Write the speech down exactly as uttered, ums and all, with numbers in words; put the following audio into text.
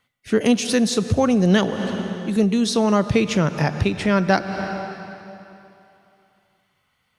If you're interested in supporting the network, you can do so on our Patreon at patreon dot com.